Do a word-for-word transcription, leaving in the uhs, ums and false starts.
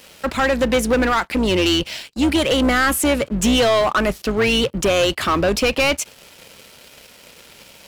are part of the Biz Women Rock community, you get a massive deal on a three-day combo ticket.